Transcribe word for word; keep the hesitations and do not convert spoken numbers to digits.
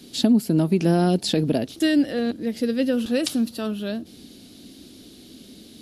Czemu synowi dla trzech braci? Syn, jak się dowiedział, że jestem w ciąży,